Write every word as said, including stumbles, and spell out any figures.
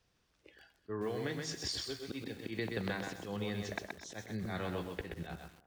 The Romans swiftly defeated the Macedonians at the Second Battle of Pydna.